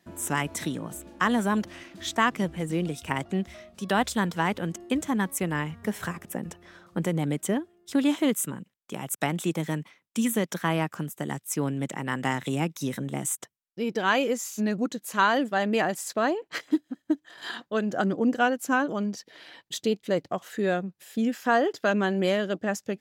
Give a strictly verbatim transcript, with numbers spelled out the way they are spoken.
Zwei Trios, allesamt starke Persönlichkeiten, die deutschlandweit und international gefragt sind. Und in der Mitte Julia Hülsmann, die als Bandleaderin diese Dreierkonstellation miteinander reagieren lässt. Die drei ist eine gute Zahl, weil mehr als zwei und eine ungerade Zahl und steht vielleicht auch für Vielfalt, weil man mehrere Perspektiven